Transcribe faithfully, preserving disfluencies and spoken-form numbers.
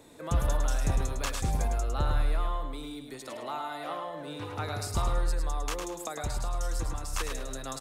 My phone, I handle back, she finna lie on me. Bitch, don't lie on me. I got stars in my roof, I got stars in my ceiling. I'm